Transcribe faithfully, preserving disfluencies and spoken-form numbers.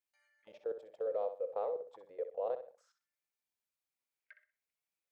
Be sure to turn off the power to the appliance.